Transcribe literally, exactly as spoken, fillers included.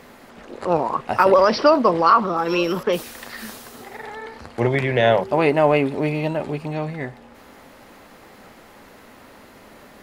Oh, I, I, well, I still have the lava. I mean, like. What do we do now? Oh wait, no, wait. We can we can go here.